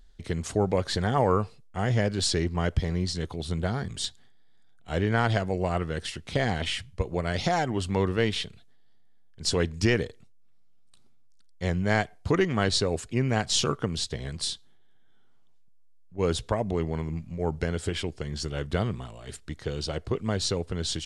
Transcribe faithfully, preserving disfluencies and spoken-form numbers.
making four bucks an hour, I had to save my pennies, nickels, and dimes. I did not have a lot of extra cash, but what I had was motivation. And so I did it. And that putting myself in that circumstance was probably one of the more beneficial things that I've done in my life, because I put myself in a situation